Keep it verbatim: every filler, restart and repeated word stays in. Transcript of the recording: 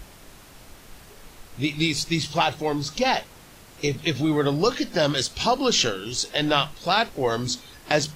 the, these these platforms get. If if we were to look at them as publishers and not platforms, as